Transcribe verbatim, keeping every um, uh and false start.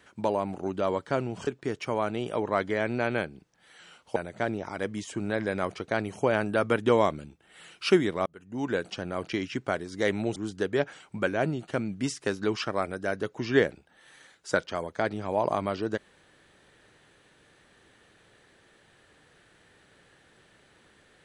بەڵام ڕووداوەکان و خرپێچەوانەی ئەو ڕاگەیاندانەن. خۆیانەکانی عەرەبی سوننە لە ناوچەکانی خۆیاندا بەردەوامن. شەوی ڕابردوو لە چەند ناوچەیەکی پارێزگای مووس دروست دەبێ و بەلانی کەم بیست کەس لەو شەڕانەدا دەکوژرێن. سەرچاوەکانی هەواڵ ئاماژە دەکەن